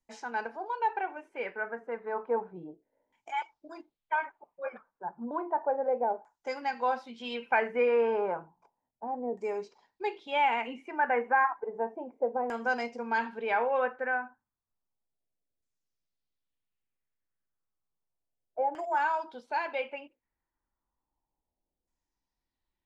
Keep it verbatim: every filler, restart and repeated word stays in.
Apaixonada. Vou mandar para você, para você ver o que eu vi. É muita coisa, muita coisa legal. Tem um negócio de fazer ai meu Deus, como é que é? Em cima das árvores, assim, que você vai andando entre uma árvore e a outra. É no alto, sabe? Aí tem